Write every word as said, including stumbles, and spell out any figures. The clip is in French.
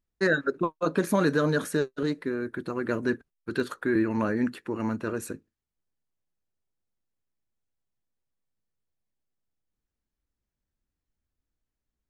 Et, euh, toi, quelles sont les dernières séries que, que tu as regardées? Peut-être qu'il y en a une qui pourrait m'intéresser.